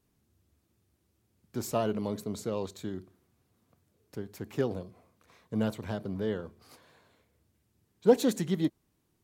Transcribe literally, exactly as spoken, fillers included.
decided amongst themselves to, to, to kill him. And that's what happened there. So that's just to give you